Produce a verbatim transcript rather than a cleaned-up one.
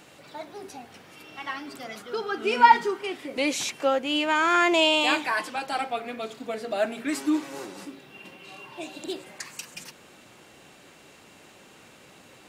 disco दीवाने क्या काचबा तारा पगने बचकू पर से बाहर निकलीस तू